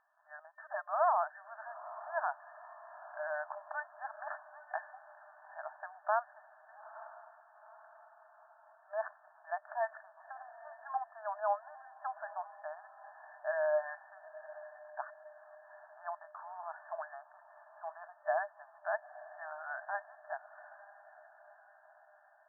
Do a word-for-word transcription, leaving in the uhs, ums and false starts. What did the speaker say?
Mais tout d'abord, je voudrais vous dire euh, qu'on peut dire merci à Félicie. Alors ça vous parle, Félicie? Merci, la créatrice. Félicie Dumontet, on est en mille huit cent soixante-seize. Euh, Félicie est partie et on découvre son legs, son héritage, n'est-ce pas, qui euh, indique